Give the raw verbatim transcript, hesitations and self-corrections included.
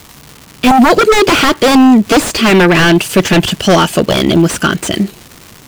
And what would need to happen this time around for Trump to pull off a win in Wisconsin?